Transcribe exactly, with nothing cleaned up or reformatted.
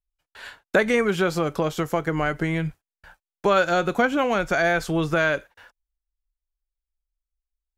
that game is just a clusterfuck in my opinion. But uh, the question I wanted to ask was that